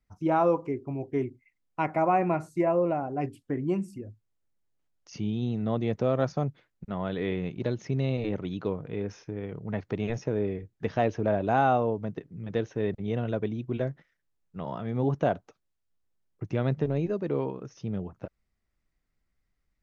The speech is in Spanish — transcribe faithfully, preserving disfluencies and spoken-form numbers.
demasiado, que como que acaba demasiado la, la experiencia. Sí, no, tienes toda razón. No, el, eh, ir al cine es rico, es eh, una experiencia de dejar el celular al lado, mete- meterse de lleno en la película. No, a mí me gusta harto. Últimamente no he ido, pero sí me gusta.